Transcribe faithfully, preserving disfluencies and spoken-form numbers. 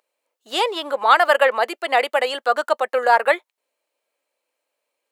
ஏன் இங்கு மாணவர்கள் மதிப்பெண் அடிப்படையில் பகுக்கப்பட்டுள்ளார்கள்?